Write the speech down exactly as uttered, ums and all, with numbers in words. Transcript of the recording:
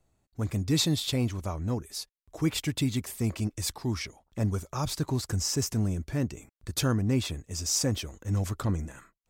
When conditions change without notice, quick strategic thinking is crucial, and with obstacles consistently impending, determination is essential in overcoming them.